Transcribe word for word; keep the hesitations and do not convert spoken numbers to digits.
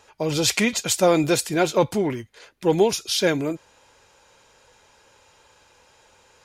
Els escrits estaven destinats al públic, però molts semblen